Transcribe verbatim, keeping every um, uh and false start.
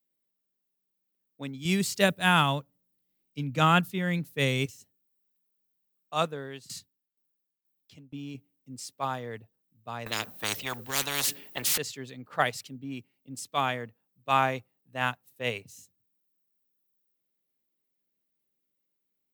When you step out in God-fearing faith, others can be inspired by that faith. Your brothers and sisters in Christ can be inspired by that faith.